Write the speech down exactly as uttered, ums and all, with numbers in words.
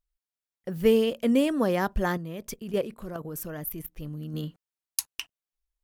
Thĩ nĩ ĩmwe ya planet iria ikoragwo solar system-inĩ.